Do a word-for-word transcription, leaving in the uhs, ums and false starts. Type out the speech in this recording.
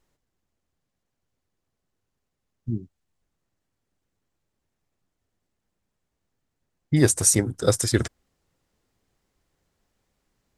Mm. Y hasta, cien- hasta cierto.